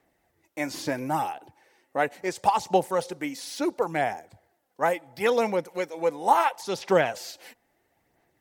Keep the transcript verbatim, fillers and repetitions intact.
and sin not, right? It's possible for us to be super mad, right? Dealing with, with, with lots of stress,